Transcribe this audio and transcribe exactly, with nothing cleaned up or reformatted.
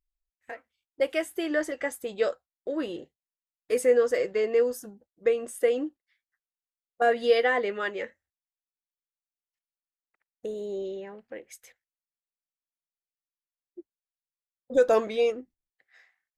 ¿De qué estilo es el castillo? Uy, ese no sé, de Neuschwanstein, Baviera, Alemania. Y vamos por este. Yo también.